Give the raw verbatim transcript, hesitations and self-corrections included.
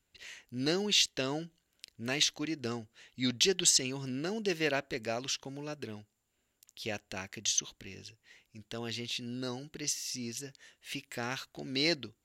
não estão na escuridão, e o dia do Senhor não deverá pegá-los como ladrão, que ataca de surpresa. Então a gente não precisa ficar com medo